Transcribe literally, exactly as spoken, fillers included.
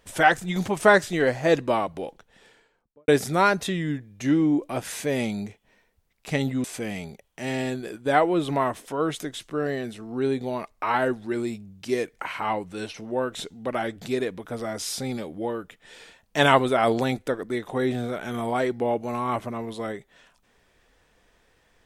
Facts, you can put facts in your head about a book. But it's not until you do a thing can you thing. And that was my first experience really going, I really get how this works, but I get it because I've seen it work. And I was, I linked the, the equations and the light bulb went off and I was like,